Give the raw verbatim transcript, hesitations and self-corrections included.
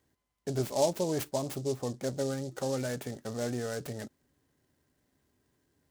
It is also responsible for gathering, correlating, evaluating and